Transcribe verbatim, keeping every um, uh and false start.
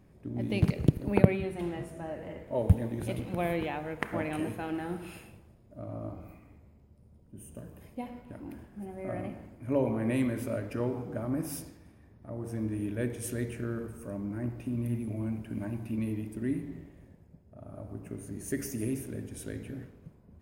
Do I think we were using this, but it, oh, we have to use it, we're yeah we're recording okay. on the phone now. Uh, just start. Yeah. yeah. Whenever you're uh, ready. Hello, my name is uh, Joe Gomez. I was in the legislature from nineteen eighty-one to nineteen eighty-three, uh, which was the sixty-eighth legislature.